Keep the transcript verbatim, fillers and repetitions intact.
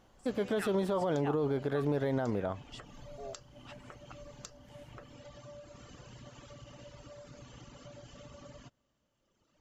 ¿Qué crees que me hizo con el engrudo? ¿Qué crees, mi reina? Mira.